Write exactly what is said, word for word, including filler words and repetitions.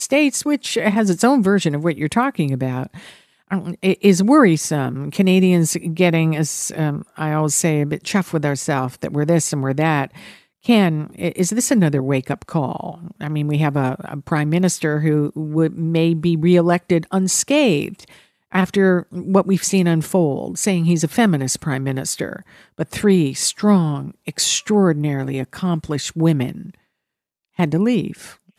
States, which has its own version of what you're talking about, is worrisome. Canadians getting, as um, I always say, a bit chuffed with ourselves that we're this and we're that. Ken, is this another wake-up call? I mean, we have a, a prime minister who would, may be reelected unscathed after what we've seen unfold, saying he's a feminist prime minister, but three strong, extraordinarily accomplished women had to leave.